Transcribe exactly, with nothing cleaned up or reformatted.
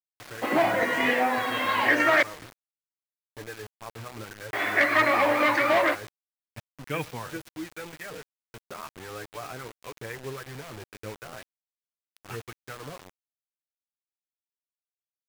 It's like. And then they pop a helmet on your head. And put a whole bunch of women. Go for it. Just squeeze them together. Just stop. And you're like, well, I don't. Okay, what do I do now? And they don't die. They put you down the mountain.